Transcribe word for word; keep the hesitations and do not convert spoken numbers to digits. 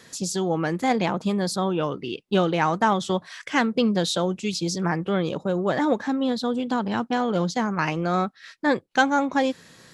其实我们在聊天的时候有有聊到说看病的收据，其实蛮多人也会问，那、啊、我看病的收据到底要不要留下来呢？那刚刚会